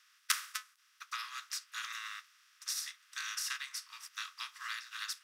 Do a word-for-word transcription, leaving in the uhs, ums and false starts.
about um, the settings of the operator.